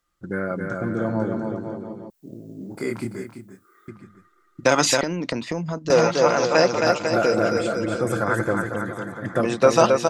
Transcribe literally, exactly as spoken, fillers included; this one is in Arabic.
ده ده كان دراما وكئيب جدا جدا جدا. ده بس كان كان فيهم حد، انا فاكر لا لا، مش مش مش قصدك على حاجه تانية. انت مش ده صح؟